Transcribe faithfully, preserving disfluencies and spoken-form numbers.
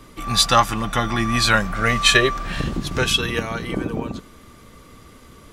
and stuff and look ugly. These are in great shape, especially uh, even the ones